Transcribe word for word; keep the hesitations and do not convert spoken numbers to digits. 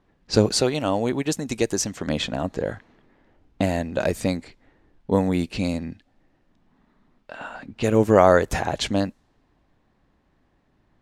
So, so you know, we, we just need to get this information out there. And I think when we can uh, get over our attachment